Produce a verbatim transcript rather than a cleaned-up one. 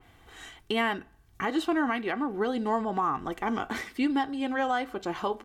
And I just want to remind you, I'm a really normal mom. Like I'm a, if you met me in real life, which I hope